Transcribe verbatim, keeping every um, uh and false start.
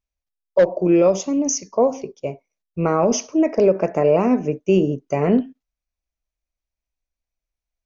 Ο κουλός ανασηκώθηκε, μα ώσπου να καλοκαταλάβει τι ήταν